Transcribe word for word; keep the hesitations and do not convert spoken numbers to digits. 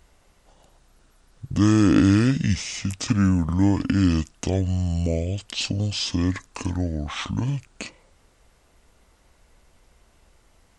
Det er ikke trivelig å ete mat som ser kråslig ut.